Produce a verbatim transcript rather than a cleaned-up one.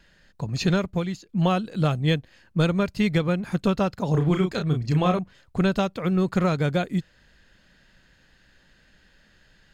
ኮሚሽነር ፖሊስ ማል ላንየን መርመርቲ ገበን ሕቶታት ከቅርቡሉ ቅድሚ ምጅማሮም ኩነታት ጥዕኑ ክረጋጋ